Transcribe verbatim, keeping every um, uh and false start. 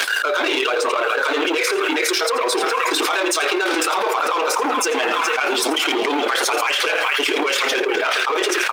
Äh, kann ich, also, kann ich die nächste, die nächste Station aussuchen. Bist du Vater mit zwei Kindern und willst nach Hamburg fahren, das ist auch noch das Kundensegment. Also, das ist nicht für den Jungen, da mache ich das halt weich, ich irgendwo streng. Aber wenn ich jetzt